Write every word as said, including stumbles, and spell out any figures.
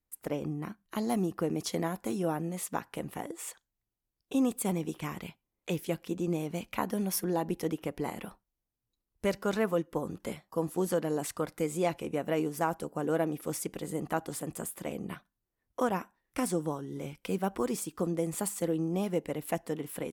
Strenna all'amico e mecenate Johannes Wackenfels. Inizia a nevicare e i fiocchi di neve cadono sull'abito di Keplero. Percorrevo il ponte, confuso dalla scortesia che vi avrei usato qualora mi fossi presentato senza Strenna. Ora, caso volle che i vapori si condensassero in neve per effetto del freddo,